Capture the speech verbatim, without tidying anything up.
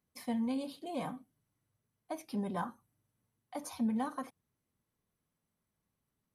Tefren-iyi akli, ad kemmleɣ, ad tt-ḥemmleɣ.